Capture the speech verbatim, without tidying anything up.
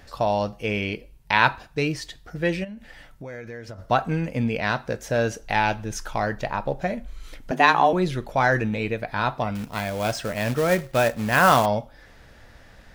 called a app-based provision, where there's a button in the app that says add this card to Apple Pay. But that always required a native app on iOS or Android. But now